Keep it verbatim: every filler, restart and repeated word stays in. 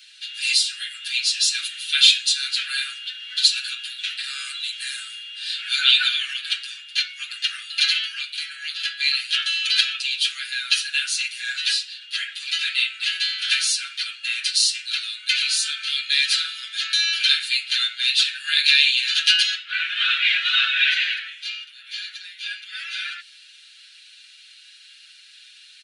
History repeats itself and fashion turns around. Just look at Paul McCartney now. Well, you got rock and pop, rock and roll, rockin' rockabilly, Detroit house and acid house, Britpop and indie. There's someone there to sing along, there's someone there to hum it. I don't think I mentioned reggae yet.